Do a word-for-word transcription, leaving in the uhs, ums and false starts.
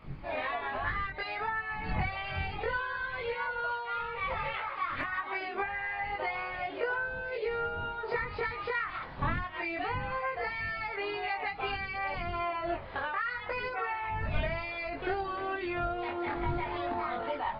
Happy birthday to you. Happy birthday to you. Cha cha cha. Happy birthday, dear Ezequiel. Happy birthday to you.